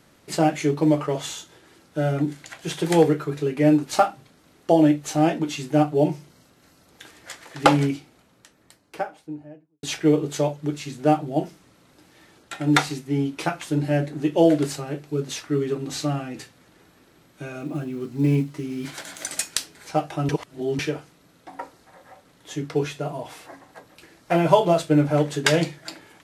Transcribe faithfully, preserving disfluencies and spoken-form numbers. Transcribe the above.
types you'll come across. Um, just to go over it quickly again, the tap bonnet type, which is that one, the capstan head, the screw at the top, which is that one, and this is the capstan head, the older type, where the screw is on the side, um, and you would need the tap handle pusher to push that off. And I hope that's been of help today.